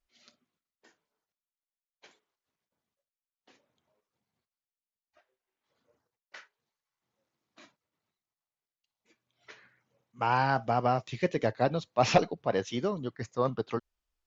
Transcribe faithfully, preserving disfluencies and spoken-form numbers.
Va, va, va. Fíjate que acá nos pasa algo parecido. Yo que estoy en petróleo.